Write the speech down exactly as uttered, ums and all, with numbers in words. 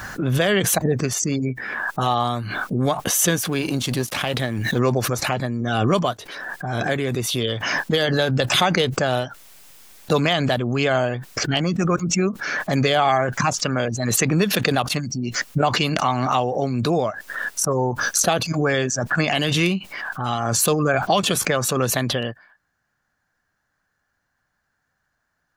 very excited to see um, what, since we introduced Titan, the RoboForce Titan uh, robot uh, earlier this year, they're the, the target uh, domain that we are planning to go into, and there are customers and a significant opportunity knocking on our own door. So starting with uh, clean energy, uh, solar, ultra-scale solar center,